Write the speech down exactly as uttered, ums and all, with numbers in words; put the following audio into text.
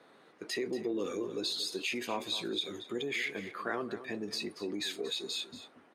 The table below lists the chief officers of British and Crown dependency police forces.